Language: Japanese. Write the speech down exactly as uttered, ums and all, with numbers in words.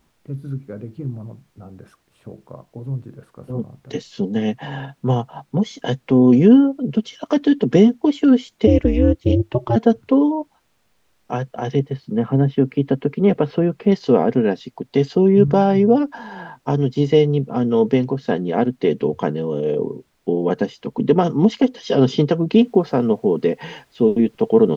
手続きができるものなんでしょうか。ご存知ですか、そそうでのあたり。すね。まあ、もし、えっと、友どちらかというと、弁護士をしている友人とかだと、あ、あれですね、話を聞いたときに、やっぱそういうケースはあるらしくて、そういう場合うん、は、あの、事前に、あの、弁護士さんにある程度お金を、を渡しとく。で、まあ、もしかしたら、あの、信託銀行さんの方で、そういうところの